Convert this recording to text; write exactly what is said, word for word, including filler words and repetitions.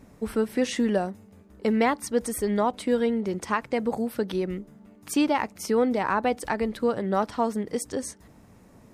Berufe für Schüler. Im März wird es in Nordthüringen den Tag der Berufe geben. Ziel der Aktion der Arbeitsagentur in Nordhausen ist es,